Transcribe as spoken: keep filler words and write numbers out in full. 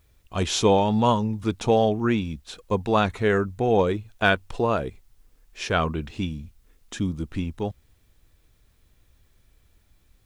I saw among the tall reeds a black-haired boy at play," shouted he to the people.